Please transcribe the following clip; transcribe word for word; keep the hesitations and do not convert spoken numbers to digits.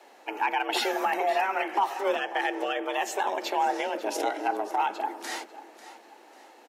I got a machine in my hand, and I'm going to pop through that bad boy, but that's not what you want to do with your starting up a project.